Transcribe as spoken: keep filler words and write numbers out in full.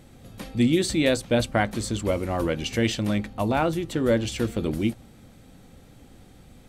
The U C S Best Practices webinar registration link allows you to register for the week